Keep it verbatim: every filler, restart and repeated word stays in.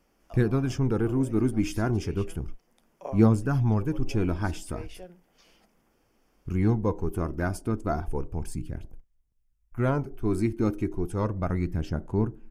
تعدادشون داره روز به روز بیشتر میشه دکتر. یازده مرده تو چهل و هشت ساعت. ریو با کوتار دست داد و احوال پرسی کرد. گرند توضیح داد که کوتار برای تشکر